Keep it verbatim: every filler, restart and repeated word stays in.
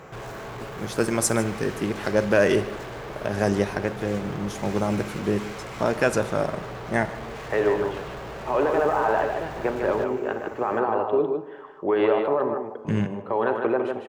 مش لازم مثلا ت- تجيب حاجات بقى ايه غالية، حاجات مش موجودة عندك في البيت وهكذا. ف يعني حلو ماشي. هقول لك انا بقى على اكله جامده قوي انا كنت بعملها على طول، ويعتبر م- مم. مكونات كلها مش